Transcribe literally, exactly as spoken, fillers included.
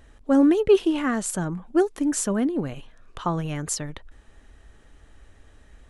"Well, maybe he has some. We'll think so anyway," Polly answered.